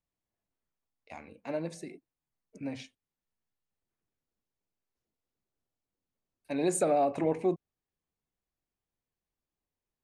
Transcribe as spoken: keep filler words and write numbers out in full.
يعني انا نفسي. ماشي. انا لسه ما- مرفوض.